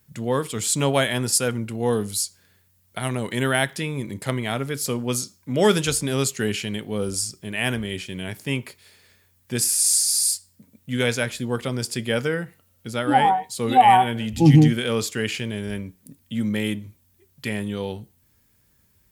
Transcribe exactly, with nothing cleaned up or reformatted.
dwarves, or Snow White and the Seven Dwarves, I don't know, interacting and coming out of it. So it was more than just an illustration. It was an animation. And I think this, you guys actually worked on this together. Is that yeah. right? So yeah. Anna, did you mm-hmm. do the illustration and then you made Daniel